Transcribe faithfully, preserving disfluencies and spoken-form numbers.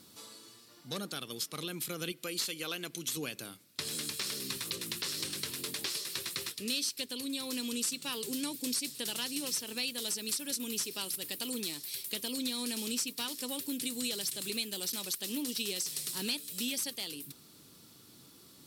Bona tarda, us parlem Frederic Païssa i Helena Puigdueta. Neix Catalunya Ona Municipal, un nou concepte de ràdio al servei de les emissores municipals de Catalunya. Catalunya Ona Municipal, que vol contribuir a l'establiment de les noves tecnologies, emet via satèl·lit.